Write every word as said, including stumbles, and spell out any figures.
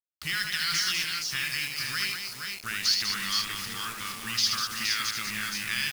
Here Gasly had a great, great race going on before the restart fiasco near the end.